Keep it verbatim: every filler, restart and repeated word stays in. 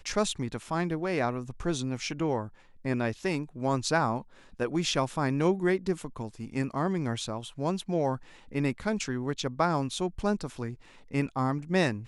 Trust me to find a way out of the prison of Shador, and I think, once out, that we shall find no great difficulty in arming ourselves once more in a country which abounds so plentifully in armed men.